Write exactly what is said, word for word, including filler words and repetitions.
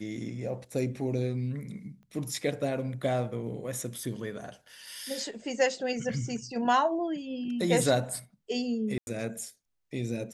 e optei por, hum, por descartar um bocado essa possibilidade. Mas fizeste um exercício malo e queres... Exato, e exato, exato.